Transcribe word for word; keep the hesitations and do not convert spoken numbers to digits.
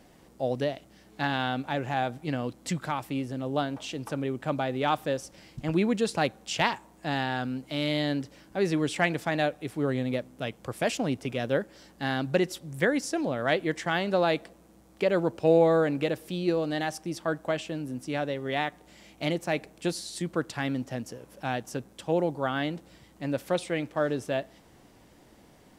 all day. Um, I would have, you know, two coffees and a lunch, and somebody would come by the office, and we would just like chat. Um, and obviously we're trying to find out if we were going to get like professionally together. Um, but it's very similar, right? You're trying to like get a rapport and get a feel, and then ask these hard questions and see how they react. And it's like just super time intensive. Uh, it's a total grind. And the frustrating part is that